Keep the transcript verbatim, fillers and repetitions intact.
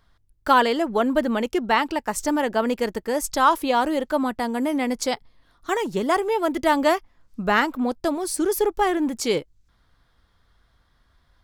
காலைல ஒன்பது மணிக்கு பேங்க்ல கஸ்டமர கவனிக்கிறதுக்கு ஸ்டாஃப் யாரும் இருக்க மாட்டாங்கன்னு நெனச்சேன். ஆனா எல்லாருமே வந்துட்டாங்க. பேங்க் மொத்தமும் சுறுசுறுப்பா இருந்துச்சு.